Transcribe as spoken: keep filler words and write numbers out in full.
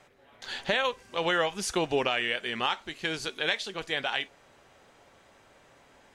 How aware of the scoreboard are you out there, Mark? Because it actually got down to eight